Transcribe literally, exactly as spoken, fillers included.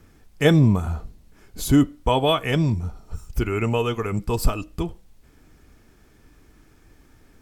M. Suppa var M. Tror de hadde glemt å salte.